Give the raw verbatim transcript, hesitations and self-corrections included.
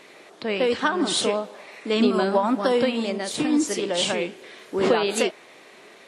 對他們說：你們往對面的村子裏去，會立即